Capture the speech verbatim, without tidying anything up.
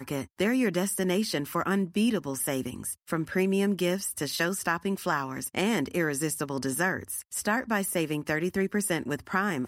They're your destination for unbeatable savings. From premium gifts to show-stopping flowers and irresistible desserts. Start by saving thirty-three percent with Prime